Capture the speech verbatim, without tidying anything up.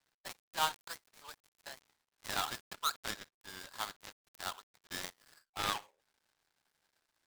Thank you, John. Great to be with you today. Yeah, I'm super excited to have a chance to chat with you today. Um,